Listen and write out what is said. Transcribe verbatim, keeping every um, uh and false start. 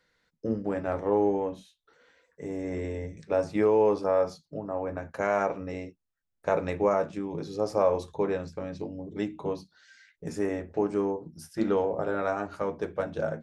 un buen arroz, eh, gaseosas, una buena carne, carne guayu, esos asados coreanos también son muy ricos, ese pollo estilo a la naranja o teppanyaki